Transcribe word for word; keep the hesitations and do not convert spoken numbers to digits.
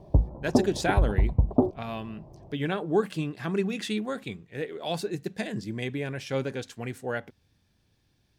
That's a good salary. Um, but you're not working. How many weeks are you working? It also, it depends. You may be on a show that goes twenty-four episodes.